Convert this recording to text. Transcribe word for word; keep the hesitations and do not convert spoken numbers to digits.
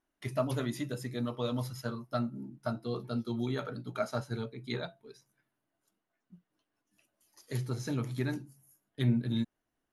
que estamos de visita, así que no podemos hacer tan, tanto, tanto bulla, pero en tu casa hacer lo que quieras, pues. Estos hacen lo que quieren en, en